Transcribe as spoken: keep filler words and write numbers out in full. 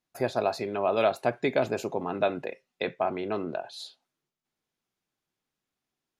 gracias a las innovadoras tácticas de su comandante, Epaminondas.